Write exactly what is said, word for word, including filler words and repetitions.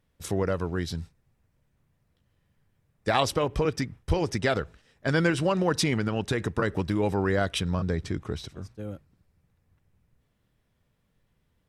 for whatever reason. Dallas better pull it, to, pull it together. And then there's one more team, and then we'll take a break. We'll do Overreaction Monday too, Christopher. Let's do it.